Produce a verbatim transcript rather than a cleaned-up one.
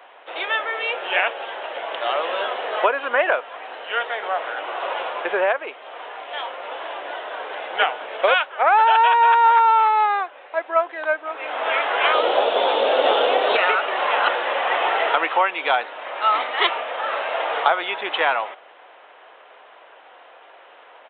Do you remember me? Yes. What is it made of? Urethane rubber. Is it heavy? No. No. Oh. Ah! I broke it, I broke it. Yeah. yeah. I'm recording you guys. Oh. I have a YouTube channel.